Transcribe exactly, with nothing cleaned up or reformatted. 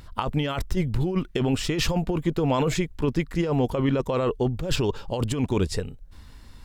আপনি আর্থিক ভুল এবং সে সম্পর্কিত মানসিক প্রতিক্রিয়া মোকাবিলা করার অভ্যাসও অর্জন করেছেন।